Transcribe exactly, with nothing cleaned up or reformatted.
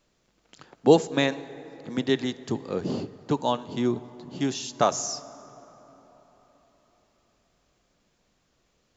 Both men immediately took, a, took on huge, huge tasks.